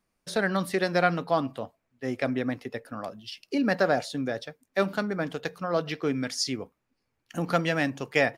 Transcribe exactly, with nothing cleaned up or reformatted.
persone non si renderanno conto dei cambiamenti tecnologici. Il metaverso invece è un cambiamento tecnologico immersivo, è un cambiamento che